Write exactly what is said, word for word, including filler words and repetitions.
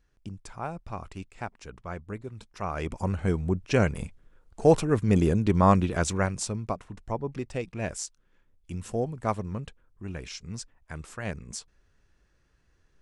Entire party captured by brigand tribe on homeward journey. Quarter of million demanded as ransom, but would probably take less. Inform government, relations, and friends.